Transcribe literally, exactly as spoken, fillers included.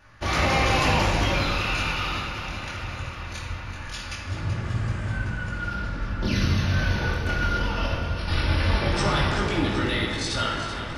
Try cooking the grenade this time.